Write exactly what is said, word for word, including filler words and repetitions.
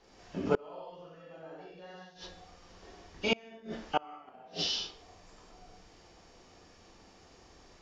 and put all of the bananitas in our ice.